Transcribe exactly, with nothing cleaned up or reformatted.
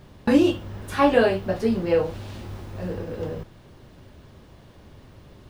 เฮ้ยใช่เลยแบบเจ้าหญิงเวลเออเออเออ